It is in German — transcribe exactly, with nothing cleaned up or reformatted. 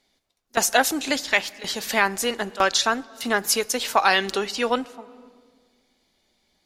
Das öffentlich-rechtliche Fernsehen in Deutschland finanziert sich vor allem durch die Rundfunkgebühren.